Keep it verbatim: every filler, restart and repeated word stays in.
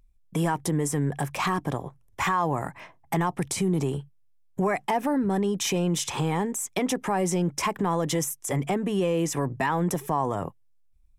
the optimism of capital, power, and opportunity. Wherever money changed hands, enterprising technologists and M B As were bound to follow.